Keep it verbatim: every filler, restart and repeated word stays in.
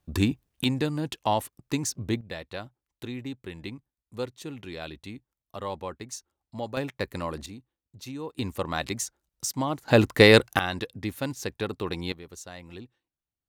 the internet of things big data, three D printing, virtual reality, robotics, mobile technology, Jio informatics, smart health care and defence sector തുടങ്ങിയ വ്യവസായങ്ങളിൽ